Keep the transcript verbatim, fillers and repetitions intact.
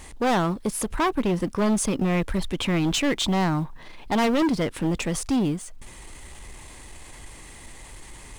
Well, it's the property of the Glen Saint Mary Presbyterian Church now, and I rented it from the trustees.